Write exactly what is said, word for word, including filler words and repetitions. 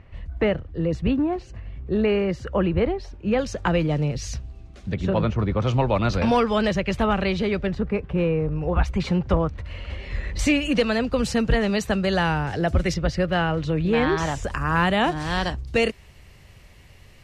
per les vinyes, les oliveres i els avellaners. D'aquí Són... poden sortir coses molt bones, eh? Molt bones. Aquesta barreja jo penso que, que ho abasteixen tot. Sí, i demanem, com sempre, a més, també la, la participació dels oients. Ara. Ara. Ara. Per